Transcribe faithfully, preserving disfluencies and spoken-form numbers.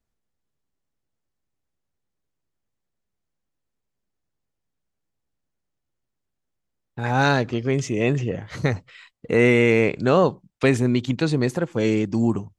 Ah, qué coincidencia. Eh, no, pues en mi quinto semestre fue duro,